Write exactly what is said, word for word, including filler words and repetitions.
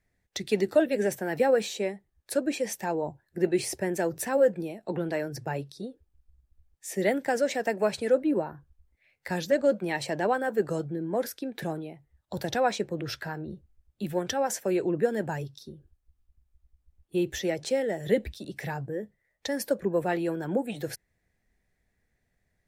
Czy kiedykolwiek zastanawiałeś się, co by się stało, gdybyś spędzał całe dnie oglądając bajki? Syrenka Zosia tak właśnie robiła. Każdego dnia siadała na wygodnym morskim tronie, otaczała się poduszkami i włączała swoje ulubione bajki. Jej przyjaciele, rybki i kraby, często próbowali ją namówić do